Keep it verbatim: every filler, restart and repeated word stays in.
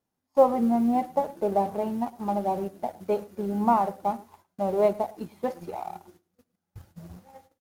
sobrina nieta de la reina Margarita de Dinamarca, Noruega y Suecia.